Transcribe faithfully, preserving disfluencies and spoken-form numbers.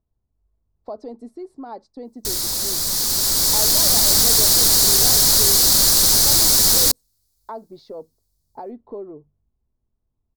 For twenty-six March twenty twenty-three, Archbishop Arikoro